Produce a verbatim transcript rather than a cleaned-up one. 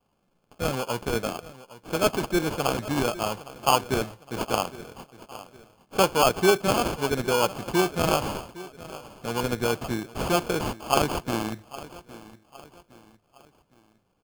I said, uh, so let's just do this on a good, uh, how good this done. So for our tour task, we're going to go up to tour task, and we're going to go to surface, outextrude,